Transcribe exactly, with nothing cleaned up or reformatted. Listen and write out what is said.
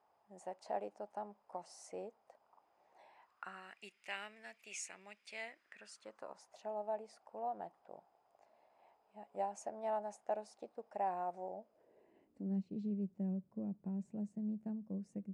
Začali to tam kosit a i tam na té samotě prostě to ostřelovali z kulometu. Já, já jsem měla na starosti tu krávu, tu naši živitelku a pásla jsem jí tam kousek